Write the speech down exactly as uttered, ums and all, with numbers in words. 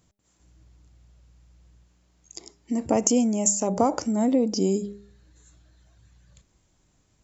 нападение собак на людей